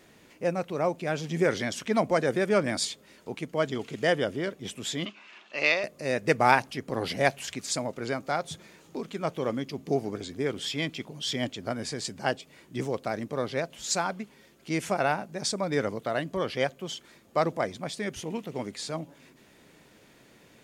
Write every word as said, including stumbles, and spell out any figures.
é natural que haja divergência. O que não pode haver é violência. O que pode, o que deve haver, isto sim, é, é debate, projetos que são apresentados, porque, naturalmente, o povo brasileiro, ciente e consciente da necessidade de votar em projetos, sabe que fará dessa maneira, votará em projetos para o país. Mas tenho absoluta convicção